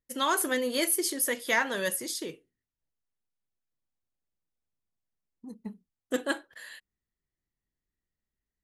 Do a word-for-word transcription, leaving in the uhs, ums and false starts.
Nossa, mas ninguém assistiu isso aqui. Ah, não, eu assisti.